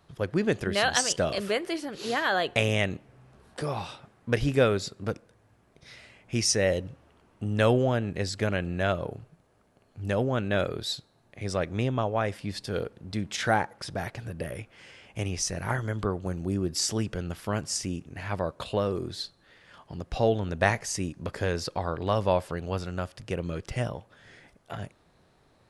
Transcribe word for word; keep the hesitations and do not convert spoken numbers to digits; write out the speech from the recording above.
Like, we've been through no, some I mean, stuff. Been through some, yeah, like. And, God, but he goes, but he said, no one is going to know. No one knows. He's like, me and my wife used to do tracks back in the day. And he said, I remember when we would sleep in the front seat and have our clothes on the pole in the back seat because our love offering wasn't enough to get a motel. Uh,